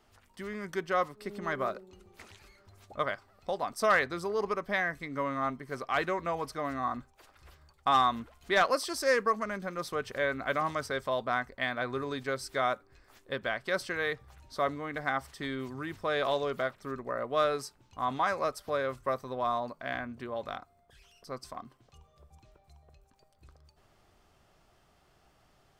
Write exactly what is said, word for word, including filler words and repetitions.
doing a good job of kicking my butt. Okay, hold on. Sorry, there's a little bit of panicking going on because I don't know what's going on. Um, yeah, let's just say I broke my Nintendo Switch and I don't have my save file back, and I literally just got it back yesterday, so I'm going to have to replay all the way back through to where I was on my Let's Play of Breath of the Wild and do all that. So that's fun.